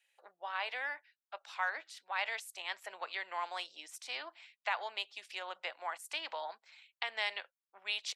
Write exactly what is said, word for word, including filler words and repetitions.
wider apart, wider stance than what you're normally used to. That will make you feel a bit more stable. And then reach